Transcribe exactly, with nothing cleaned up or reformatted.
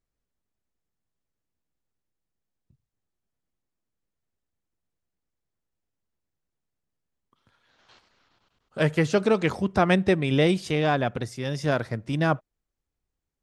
Es que yo creo que justamente Milei llega a la presidencia de Argentina